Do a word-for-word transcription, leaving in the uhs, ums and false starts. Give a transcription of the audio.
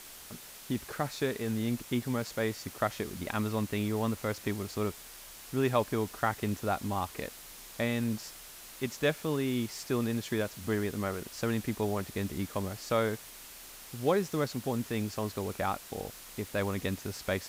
He'd crush it in the e-commerce space, he'd crush it with the Amazon thing. You were one of the first people to sort of really help people crack into that market. And it's definitely still an industry that's booming at the moment. So many people want to get into e-commerce. So what is the most important thing someone's got to look out for if they want to get into the space